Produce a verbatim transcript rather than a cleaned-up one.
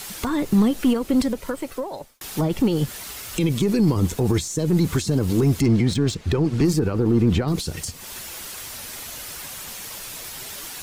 but might be open to the perfect role, like me. In a given month, over seventy percent of LinkedIn users don't visit other leading job sites.